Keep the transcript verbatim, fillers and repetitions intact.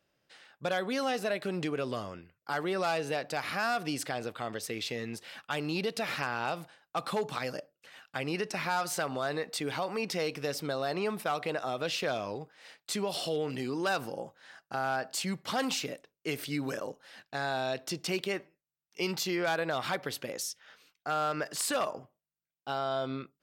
But I realized that I couldn't do it alone. I realized that to have these kinds of conversations, I needed to have a co-pilot. I needed to have someone to help me take this Millennium Falcon of a show to a whole new level, uh, to punch it, if you will, uh, to take it into, I don't know, hyperspace. Um, so, um,